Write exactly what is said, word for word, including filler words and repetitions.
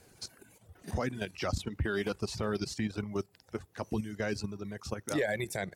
quite an adjustment period at the start of the season with a couple new guys into the mix like that. Yeah, anytime